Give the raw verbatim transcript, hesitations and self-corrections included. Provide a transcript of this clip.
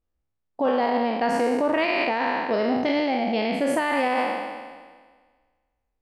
Con la alimentación correcta podemos tener la energía necesaria